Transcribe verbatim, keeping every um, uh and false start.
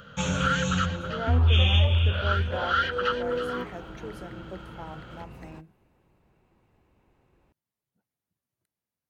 Throughout the night, the boy dug the place he had chosen but found nothing.